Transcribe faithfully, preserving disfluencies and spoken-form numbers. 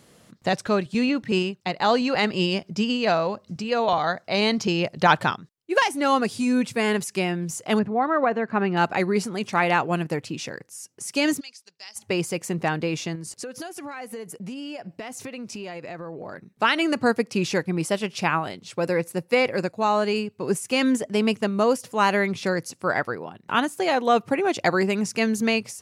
That's code U U P at L U M E D E O D O R A N T dot com. You guys know I'm a huge fan of Skims, and with warmer weather coming up, I recently tried out one of their t-shirts. Skims makes the best basics and foundations, so it's no surprise that it's the best fitting tee I've ever worn. Finding the perfect t-shirt can be such a challenge, whether it's the fit or the quality, but with Skims, they make the most flattering shirts for everyone. Honestly, I love pretty much everything Skims makes,